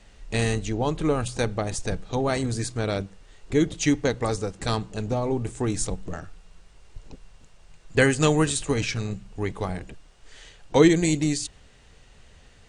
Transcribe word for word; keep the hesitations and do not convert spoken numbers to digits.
and you want to learn step by step how I use this method, go to tupac plus dot com and download the free software. There is no registration required. All you need is